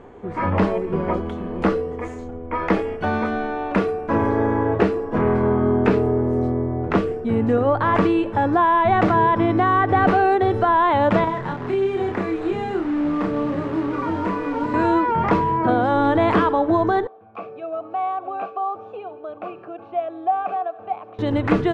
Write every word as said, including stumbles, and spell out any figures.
with all your kids. You know I'd be a liar if I denied that burning fire that I'm feeling for you. Honey, I'm a woman, you're a man, we're both human. We could share love and affection if you just